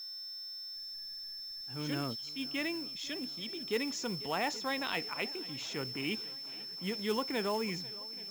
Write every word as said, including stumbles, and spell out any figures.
Who shouldn't knows? He be getting, shouldn't he be getting some blasts right now? I, I think he should be. You, you're looking at all these